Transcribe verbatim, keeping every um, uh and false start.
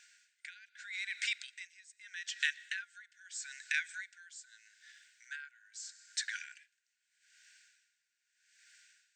God created people in his image, and every person, every person matters to God.